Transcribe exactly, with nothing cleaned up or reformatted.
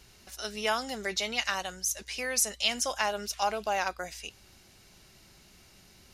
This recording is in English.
of Young and Virginia Adams appears in Ansel Adams' autobiography.